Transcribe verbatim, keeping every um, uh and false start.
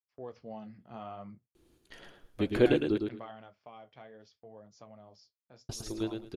fourth one. Um, but could it Byron have five tigers, four, and someone else has three?